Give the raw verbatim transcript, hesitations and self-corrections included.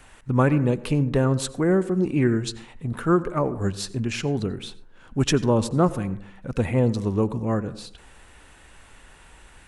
The mighty neck came down square from the ears and curved outwards into shoulders, which had lost nothing at the hands of the local artist.